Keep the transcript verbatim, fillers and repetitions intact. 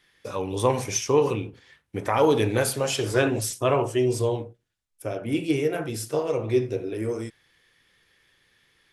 او نظام في الشغل، متعود الناس ماشيه زي المسطره وفي نظام. فبيجي هنا بيستغرب جدا، اللي هو